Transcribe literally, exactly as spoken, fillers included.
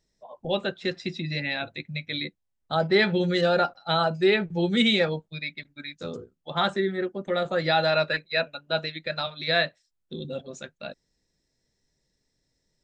बहुत अच्छी अच्छी चीजें हैं यार देखने के लिए। हाँ देवभूमि, और हाँ देवभूमि ही है वो पूरी की पूरी। तो वहां से भी मेरे को थोड़ा सा याद आ रहा था कि यार नंदा देवी का नाम लिया है तो उधर हो सकता है।